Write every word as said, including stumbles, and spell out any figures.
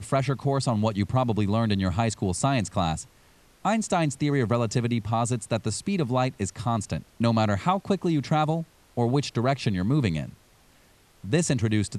refresher course on what you probably learned in your high school science class. Einstein's theory of relativity posits that the speed of light is constant, no matter how quickly you travel or which direction you're moving in. This introduced